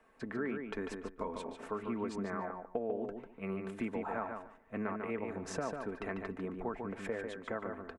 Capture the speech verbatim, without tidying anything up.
agreed to his proposal, for he was now old and in feeble health, and not able himself to attend to the important affairs of government.